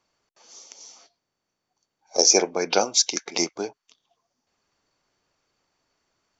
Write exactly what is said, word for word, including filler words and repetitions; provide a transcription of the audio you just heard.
азербайджанские клипы